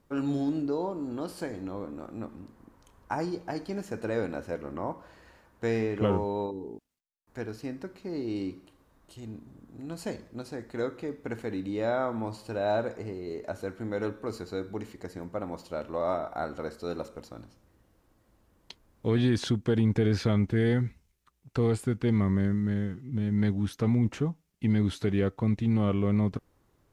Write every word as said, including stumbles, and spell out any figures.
el mundo, no sé, no, no, no. Hay, hay quienes se atreven a hacerlo, ¿no? Claro. Pero, pero siento que, que, no sé, no sé, creo que preferiría mostrar, eh, hacer primero el proceso de purificación para mostrarlo a- al resto de las personas. Oye, súper interesante todo este tema. Me, me, me, me gusta mucho y me gustaría continuarlo en otra